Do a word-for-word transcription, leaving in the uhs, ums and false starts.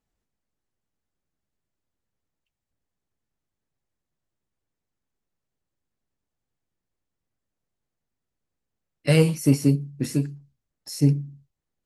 Eh, sí, sí, pues sí, sí.